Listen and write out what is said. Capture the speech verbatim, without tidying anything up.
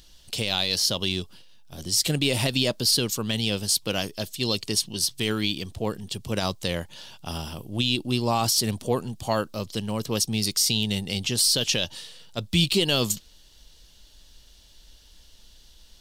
K I S W. Uh, this is going to be a heavy episode for many of us, but I, I feel like this was very important to put out there. Uh, we we lost an important part of the Northwest music scene, and, and just such a, a beacon of